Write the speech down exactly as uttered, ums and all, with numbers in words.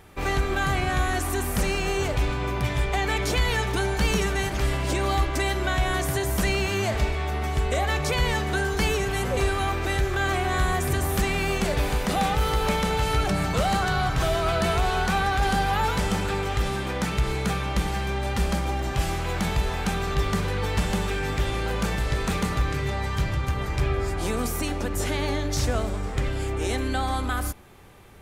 potential in all my